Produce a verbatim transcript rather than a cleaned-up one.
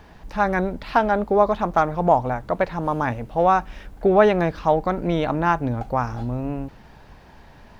ถ้างั้นถ้างั้นกูว่าก็ทำตามที่เขาบอกแหละก็ไปทำมาใหม่เพราะว่ากูว่ายังไงเขาก็มีอำนาจเหนือกว่ามึง